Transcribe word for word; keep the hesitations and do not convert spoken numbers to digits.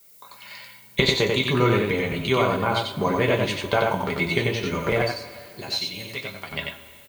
Este título le permitió además volver a disputar competiciones europeas la siguiente campaña.